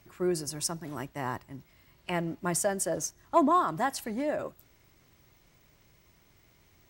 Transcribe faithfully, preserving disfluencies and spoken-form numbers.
cruises or something like that. And, and my son says, "Oh, Mom, that's for you."